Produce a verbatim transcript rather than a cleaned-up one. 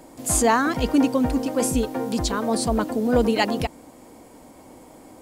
E quindi con tutti questi, diciamo, insomma, accumulo di radicali.